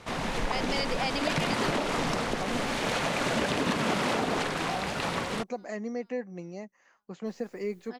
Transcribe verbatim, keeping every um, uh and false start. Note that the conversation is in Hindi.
मैंने एनिमेटेड है ना, मतलब एनिमेटेड नहीं है उसमें, सिर्फ एक जो